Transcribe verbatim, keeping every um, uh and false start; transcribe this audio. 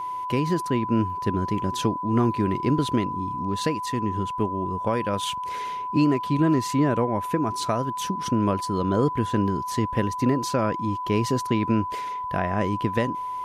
Gazastriben, det meddeler to unavngivne embedsmænd i U S A til nyhedsbureauet Reuters. En af kilderne siger, at over femogtredive tusind måltider mad blev sendt ned til palæstinensere i Gazastriben. Der er ikke vand